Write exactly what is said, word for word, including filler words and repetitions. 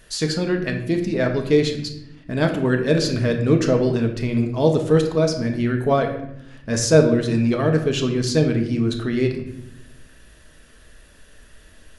six hundred fifty applications, and afterward Edison had no trouble in obtaining all the first-class men he required, as settlers in the artificial Yosemite he was creating.